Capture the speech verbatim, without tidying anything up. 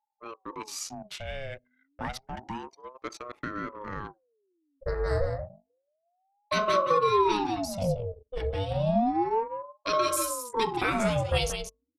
eu senti mais por dentro dessa fevereiro. É bem delícia, é bem... Eles me trazem mais...